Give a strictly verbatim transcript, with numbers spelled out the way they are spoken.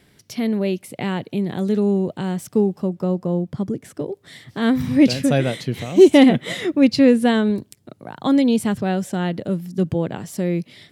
ten weeks out in a little uh, school called Golgol Public School. Um, which Don't was, say that too fast. Yeah, which was um, on the New South Wales side of the border. So